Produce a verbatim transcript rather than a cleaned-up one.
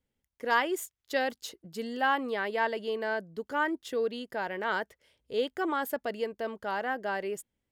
Christchurch जिल्लान्यायालयेन दुकान चोरी कारणात् एकमासपर्यन्तं कारागारे